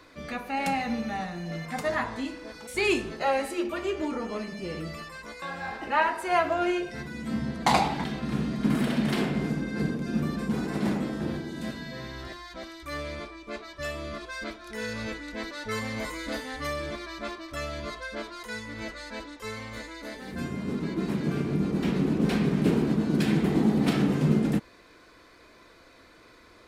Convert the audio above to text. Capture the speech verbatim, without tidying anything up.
Caffè... Mh, caffè latti? Sì, eh, sì, poi di burro volentieri. Grazie a voi.